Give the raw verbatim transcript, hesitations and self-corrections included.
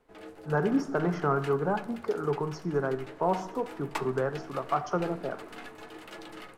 La rivista National Geographic lo considera il posto più crudele sulla faccia della Terra.